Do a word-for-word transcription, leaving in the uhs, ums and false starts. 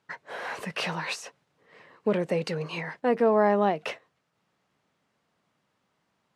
The killers. What are they doing here? I go where I like.